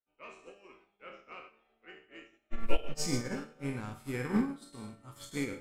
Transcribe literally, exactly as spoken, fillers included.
Σήμερα ένα αφιέρωμα στον Αυστριακό